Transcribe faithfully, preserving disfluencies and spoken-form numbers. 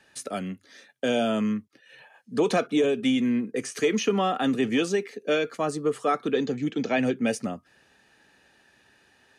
an. Ähm, dort habt ihr den Extremschwimmer André Wirsig äh, quasi befragt oder interviewt und Reinhold Messner.